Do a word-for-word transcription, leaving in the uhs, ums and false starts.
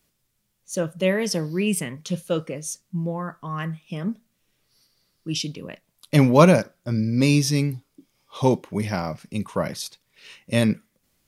So if there is a reason to focus more on him, we should do it. And what an amazing hope we have in Christ. And